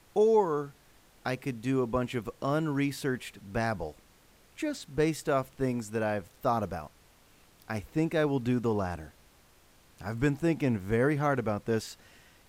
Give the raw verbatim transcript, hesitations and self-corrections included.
or I could do a bunch of unresearched babble, just based off things that I've thought about. I think I will do the latter. I've been thinking very hard about this,